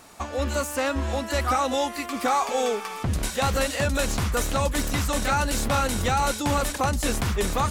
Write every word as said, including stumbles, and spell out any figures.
Und das Sam und der K M O kriegt ein K O. Ja, dein Image, das glaub ich dir so gar nicht, Mann. Ja, du hast Punches im Wach.